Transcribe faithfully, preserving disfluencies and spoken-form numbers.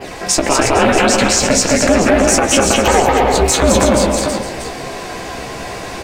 Supply manifest specific buildings such as